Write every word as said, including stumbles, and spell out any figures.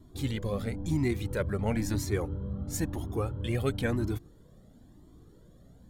équilibrerait inévitablement les océans. C'est pourquoi les requins ne devraient